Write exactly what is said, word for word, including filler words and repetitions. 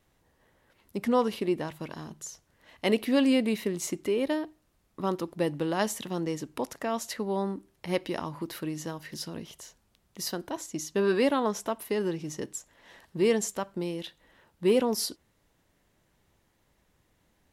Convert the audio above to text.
Ik nodig jullie daarvoor uit. En ik wil jullie feliciteren, want ook bij het beluisteren van deze podcast gewoon heb je al goed voor jezelf gezorgd. Het is fantastisch. We hebben weer al een stap verder gezet. Weer een stap meer. Weer ons